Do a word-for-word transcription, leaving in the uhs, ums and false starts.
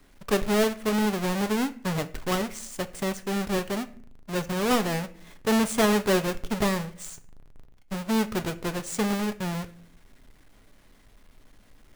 prepared for me the remedy I have twice successfully taken was no other than the celebrated Cabanis, and he predicted a similar end.